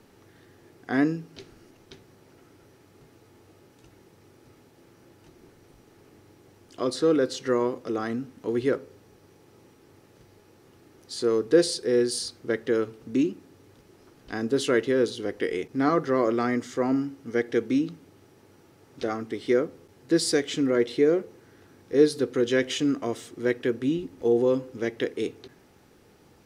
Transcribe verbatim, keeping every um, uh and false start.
and also let's draw a line over here. So this is vector B and this right here is vector A. Now draw a line from vector B down to here. This section right here is the projection of vector B over vector A.